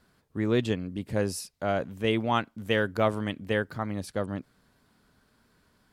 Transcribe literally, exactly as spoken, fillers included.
religion because uh, they want their government, their communist government,